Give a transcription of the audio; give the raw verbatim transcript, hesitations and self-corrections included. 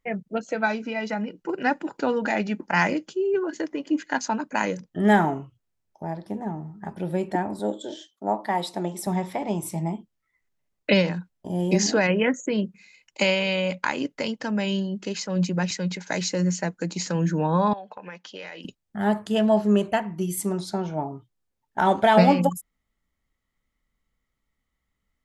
É, você vai viajar nem por não é porque o lugar é de praia que você tem que ficar só na praia. Não, claro que não. Aproveitar os outros locais também que são referência, né. É, É, eu isso é. E assim, eh, aí tem também questão de bastante festas nessa época de São João, como é que é aí? Aqui é movimentadíssimo no São João. Para onde É. você